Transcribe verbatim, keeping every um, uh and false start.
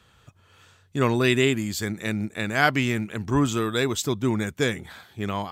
you know, in the late eighties, and and and Abby and, and Bruiser, they were still doing their thing, you know.